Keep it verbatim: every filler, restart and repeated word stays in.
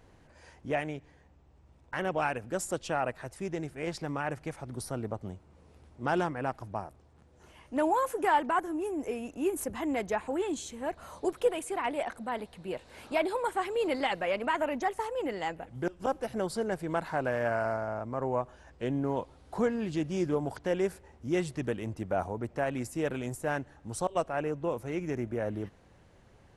يعني انا ابغى اعرف قصه شعرك حتفيدني في ايش لما اعرف كيف حتقص لي بطني؟ ما لهم علاقه في بعض. نواف قال بعضهم ينسب هالنجاح وينشهر وبكذا يصير عليه اقبال كبير، يعني هم فاهمين اللعبه، يعني بعض الرجال فاهمين اللعبه. بالضبط، احنا وصلنا في مرحله يا مروه انه كل جديد ومختلف يجذب الانتباه، وبالتالي يصير الانسان مسلط عليه الضوء فيقدر يبيع لي